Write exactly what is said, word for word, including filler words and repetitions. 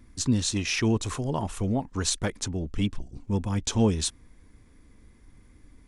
Business is sure to fall off, for what respectable people will buy toys?